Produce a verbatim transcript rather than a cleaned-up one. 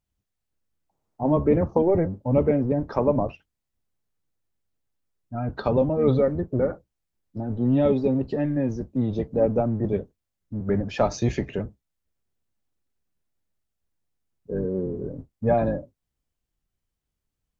Ama benim favorim ona benzeyen kalamar. Yani kalamar özellikle yani dünya üzerindeki en lezzetli yiyeceklerden biri. Benim şahsi fikrim. Ee, yani